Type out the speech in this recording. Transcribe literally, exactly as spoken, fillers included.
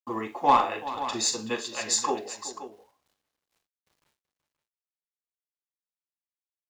required to submit a score.